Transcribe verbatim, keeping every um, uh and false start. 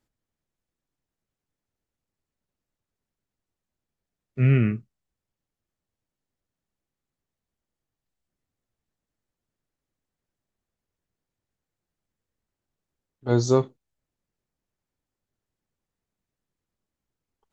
امم. بالظبط.